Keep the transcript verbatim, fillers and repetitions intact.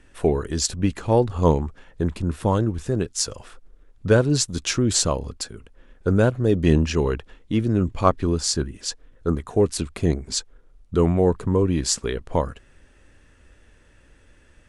For is to be called home and confined within itself. That is the true solitude, and that may be enjoyed even in populous cities, and the courts of kings, though more commodiously apart.